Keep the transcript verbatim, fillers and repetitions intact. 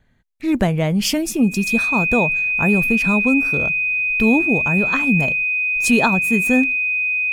日本人生性极其好斗，而又非常温和，独舞而又爱美，倨傲自尊。